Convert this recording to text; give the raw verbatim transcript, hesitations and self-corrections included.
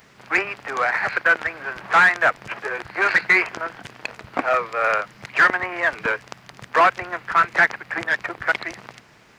agreed to a half a dozen things and signed up. The unification of, of uh, Germany and the broadening of contacts between our two countries.